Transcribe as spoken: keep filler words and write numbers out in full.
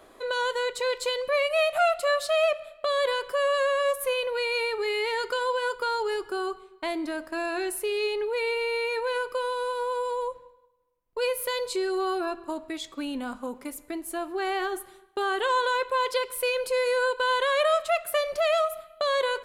Mother Chuchin bringing her two sheep, but a cursing we will go, we'll go, we'll go, and a cursing we will go. We sent you o'er a popish queen, a hocus prince of Wales, but all our projects seem to you but idle tricks and tales.